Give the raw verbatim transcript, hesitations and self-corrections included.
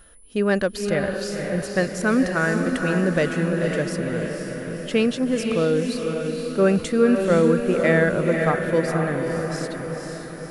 He went upstairs and spent some time between the bedroom and the dressing room, changing his clothes, going to and fro with the air of a thoughtful somnambulist.